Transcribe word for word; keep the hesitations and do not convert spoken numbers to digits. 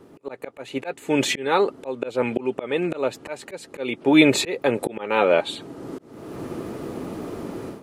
la capacitat funcional pel desenvolupament de les tasques que li puguin ser encomanades.